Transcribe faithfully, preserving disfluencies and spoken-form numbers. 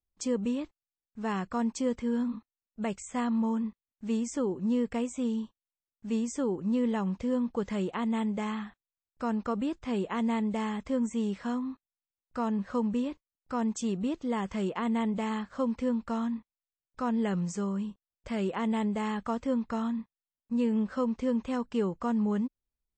chưa biết, và con chưa thương. Bạch Sa Môn, ví dụ như cái gì? Ví dụ như lòng thương của thầy Ananda. Con có biết thầy Ananda thương gì không? Con không biết, con chỉ biết là thầy Ananda không thương con. Con lầm rồi, thầy Ananda có thương con, nhưng không thương theo kiểu con muốn.